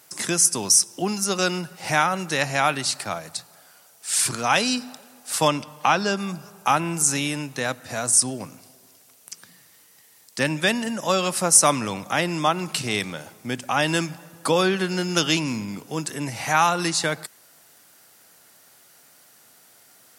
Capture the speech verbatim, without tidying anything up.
Christus, unseren Herrn der Herrlichkeit, frei von allem Ansehen der Person. Denn wenn in eure Versammlung ein Mann käme mit einem goldenen Ring und in herrlicher